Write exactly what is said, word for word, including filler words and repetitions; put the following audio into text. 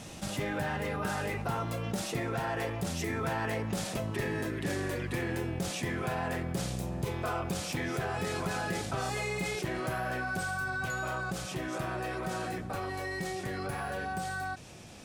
Shoo-a-dee-wa-dee-bum, shoo-a-dee, shoo-a-dee, do-do-do, shoo-a-dee, bum, shoo-a-dee-wa-dee-bum, shoo-a-dee, bum, shoo-a-dee-wa-dee-bum.